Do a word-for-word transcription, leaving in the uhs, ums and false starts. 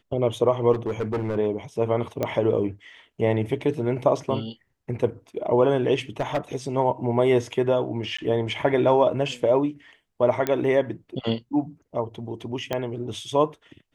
انا بصراحه برضو بحب المرايه، بحسها فعلا اختراع حلو قوي. يعني فكره ان انت اصلا، مم. انت بت... اولا العيش بتاعها بتحس ان هو مميز كده، ومش يعني مش حاجه اللي هو ناشفه قوي، ولا حاجه اللي هي مم. بتدوب او تبو تبوش يعني من الصوصات.